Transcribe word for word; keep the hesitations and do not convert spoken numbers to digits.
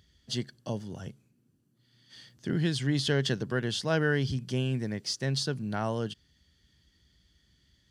Magic of Light. Through his research at the British Library, he gained an extensive knowledge